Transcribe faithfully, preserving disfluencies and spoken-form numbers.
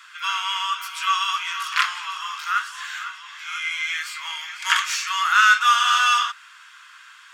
جای خاک نیست و شهدا